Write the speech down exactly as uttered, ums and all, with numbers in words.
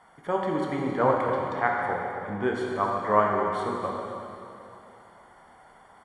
He felt he was being delicate and tactful, and this without the drawing room sofa.